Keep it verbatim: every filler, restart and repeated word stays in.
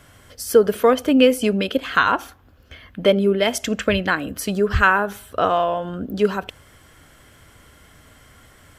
So the first thing is you make it half, then you less two twenty-nine. So you have um, you have to